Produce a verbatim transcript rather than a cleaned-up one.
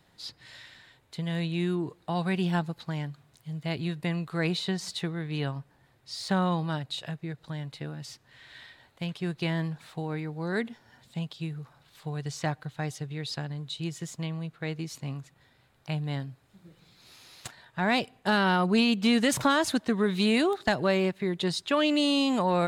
to know you already have a plan and that you've been gracious to reveal so much of your plan to us. Thank you again for your word. Thank you for the sacrifice of your Son. In Jesus' name we pray these things. Amen. All right, uh, we do this class with the review. That way, if you're just joining or